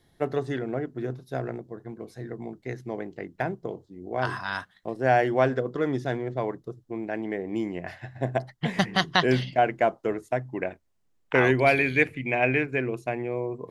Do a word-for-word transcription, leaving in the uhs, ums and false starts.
otros hilos, ¿no? Y pues yo te estoy hablando, por ejemplo, Sailor Moon, que es noventa y tantos, igual. Ajá. O sea, igual de otro de mis animes favoritos es un anime de niña. Es Cardcaptor Sakura. Pero Ah, ok. igual es de finales de los años